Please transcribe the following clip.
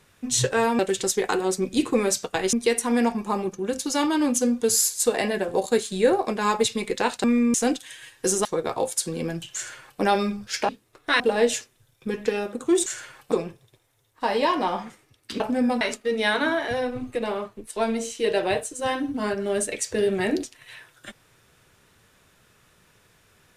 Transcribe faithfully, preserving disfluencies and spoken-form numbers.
Und, ähm, dadurch, dass wir alle aus dem E-Commerce-Bereich sind. Jetzt haben wir noch ein paar Module zusammen und sind bis zu Ende der Woche hier. Und da habe ich mir gedacht, sind, es ist eine Folge aufzunehmen. Und am Start gleich mit der Begrüßung. Hi Jana. Wir mal ich bin Jana, äh, genau. Ich freue mich, hier dabei zu sein. Mal ein neues Experiment.